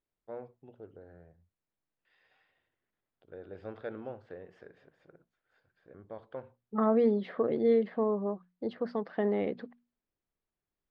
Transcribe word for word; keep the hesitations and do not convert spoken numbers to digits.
Prendre les, les, les entraînements, c'est c'est- c'est- c'est- c'est important. Ah oui, il faut, il faut, il faut s'entraîner et tout.